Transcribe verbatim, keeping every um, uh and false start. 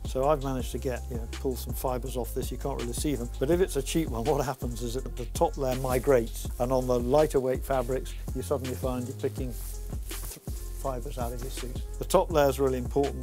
So I've managed to get, you know, pull some fibres off this. You can't really see them, but if it's a cheap one, what happens is that the top layer migrates, and on the lighter weight fabrics you suddenly find you're picking fibres out of your suit. The top layer is really important.